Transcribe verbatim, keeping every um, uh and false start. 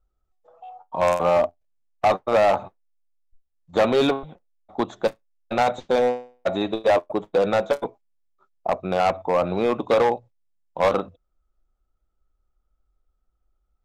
और अगर जमील कुछ कहना चाहे, अजीत आप कुछ कहना चाहो, अपने आप को अनम्यूट करो और